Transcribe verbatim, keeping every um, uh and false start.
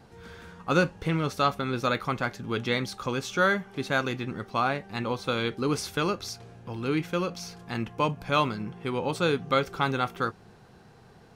Other Pinwheel staff members that I contacted were James Collistro, who sadly didn't reply, and also Lewis Phillips, or Louis Phillips, and Bob Pearlman, who were also both kind enough to